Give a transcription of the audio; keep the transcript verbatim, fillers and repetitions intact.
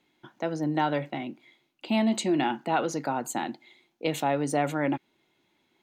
That was another thing. Can of tuna, that was a godsend. If I was ever in a